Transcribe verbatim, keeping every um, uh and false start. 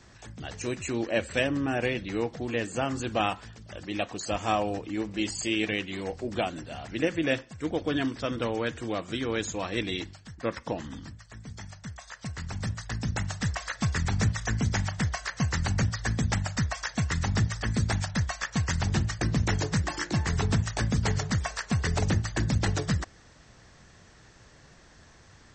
na Chuchu F M Radio kule Zanzibar, bila kusahau U B C Radio Uganda. Vile vile tuko kwenye mtandao wetu wa v o a swahili dot com.